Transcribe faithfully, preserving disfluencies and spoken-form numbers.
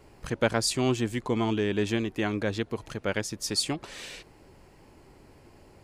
Préparation, j'ai vu comment les, les jeunes étaient engagés pour préparer cette session.